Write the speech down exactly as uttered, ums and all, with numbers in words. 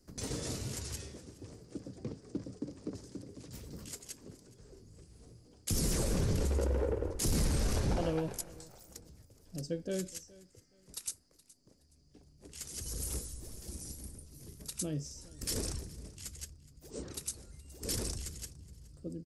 Hallo. Wat zoek ik dood? Nice.